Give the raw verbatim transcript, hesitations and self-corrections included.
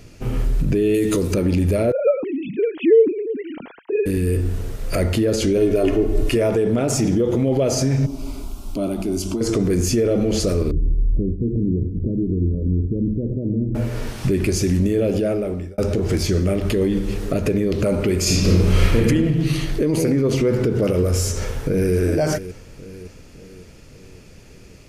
de contabilidad eh, aquí a Ciudad Hidalgo, que además sirvió como base para que después convenciéramos al Consejo Universitario de la Universidad Michoacana de que se viniera ya la unidad profesional que hoy ha tenido tanto éxito. En fin, hemos tenido suerte para las... Eh, las